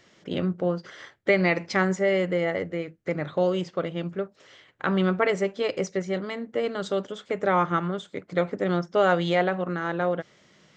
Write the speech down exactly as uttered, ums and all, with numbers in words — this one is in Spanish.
tiempos, tener chance de, de- de tener hobbies, por ejemplo. A mí me parece que especialmente nosotros que trabajamos, que creo que tenemos todavía la jornada laboral